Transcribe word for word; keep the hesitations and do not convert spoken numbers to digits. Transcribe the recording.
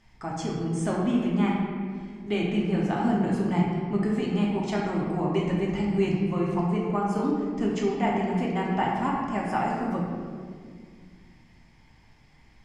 có chiều hướng xấu đi với Nga. Để tìm hiểu rõ hơn nội dung này, mời quý vị nghe cuộc trao đổi của biên tập viên Thanh Huyền với phóng viên Quang Dũng, thường trú Đài Tiếng nói Việt Nam tại Pháp theo dõi khu vực.